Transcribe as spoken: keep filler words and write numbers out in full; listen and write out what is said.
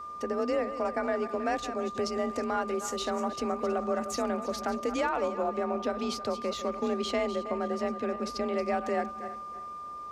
Devo dire che con la Camera di Commercio, con il Presidente Madriz, c'è un'ottima collaborazione, un costante dialogo. Abbiamo già visto che su alcune vicende, come ad esempio le questioni legate a